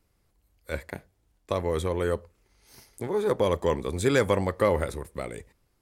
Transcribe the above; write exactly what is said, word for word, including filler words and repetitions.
Ehkä. Tai voisi olla jo, no voisi jopa olla kolmetoista. No silleen varmaan kauhean suurta väliä.